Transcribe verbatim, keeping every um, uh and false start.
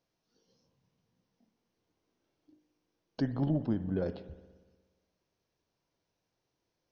ты глупый блядь